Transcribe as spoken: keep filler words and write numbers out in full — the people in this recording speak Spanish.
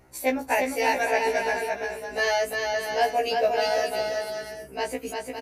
Hacemos para que sea más rápido, más, más, más, más bonito, más, más eficiente.